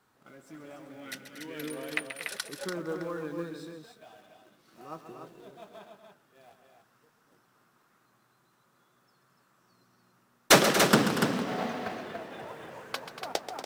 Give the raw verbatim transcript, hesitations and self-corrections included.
I didn't see where that one went. It went right. It could have been more than this. Left it.